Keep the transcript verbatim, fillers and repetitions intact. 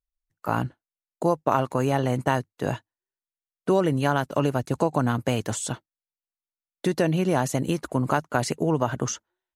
Kuoppa alkoi jälleen täyttyä. Tuolin jalat olivat jo kokonaan peitossa. Tytön hiljaisen itkun katkaisi ulvahdus,